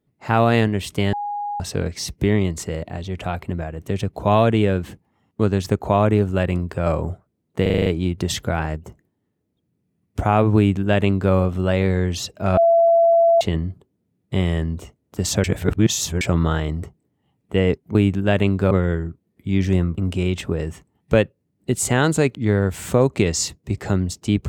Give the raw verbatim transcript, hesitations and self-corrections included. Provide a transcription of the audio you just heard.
how I understand also experience it as you're talking about it. There's a quality of, well, there's the quality of letting go that you described. Probably letting go of layers of and the sort of spiritual mind that we letting go or usually engage with. But it sounds like your focus becomes deeply